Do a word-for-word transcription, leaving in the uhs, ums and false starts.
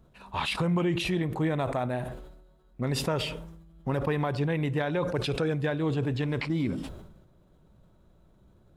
Acho că më rikëshirim ku janë ata ne. Më një shtash, unë po imagjinoj një dialog, po që to janë dialogjet e xhenetlive.